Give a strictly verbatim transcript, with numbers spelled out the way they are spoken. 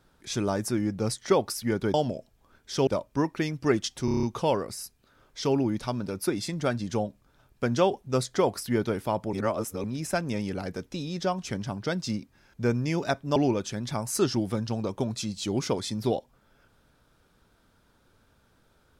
是来自于 The Strokes 乐队 Normal 收的 Brooklyn Bridge to Chorus， 收录于他们的最新专辑中。本周 The Strokes 乐队发布了二零一三年以来的第一张全长专辑 The New Abnormal， 录了全长四十五分钟的共计九首新作。